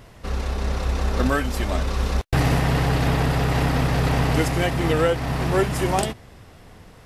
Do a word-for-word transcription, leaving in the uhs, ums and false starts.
Emergency line. Disconnecting the red emergency line.